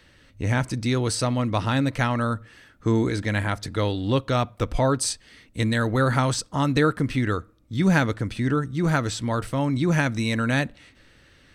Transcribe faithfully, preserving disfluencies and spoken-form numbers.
You have to deal with someone behind the counter who is going to have to go look up the parts in their warehouse on their computer. You have a computer, you have a smartphone, you have the internet.